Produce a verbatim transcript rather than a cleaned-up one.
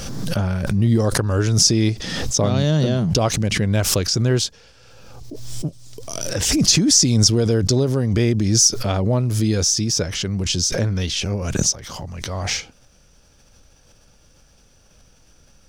uh, New York Emergency. It's on oh, yeah, yeah. a documentary on Netflix. And there's, I think, two scenes where they're delivering babies, uh, one via C-section, which is, and they show it. It's like, oh my gosh.